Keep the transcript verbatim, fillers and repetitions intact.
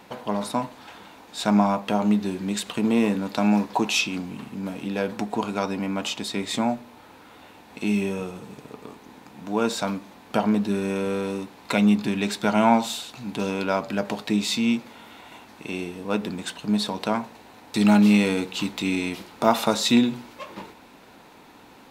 Pour l'instant, ça m'a permis de m'exprimer, notamment le coach, il, il, a, il a beaucoup regardé mes matchs de sélection. Et euh, ouais, ça me permet de gagner de l'expérience, de la, la porter ici et ouais, de m'exprimer sur le terrain. C'était une année qui n'était pas facile.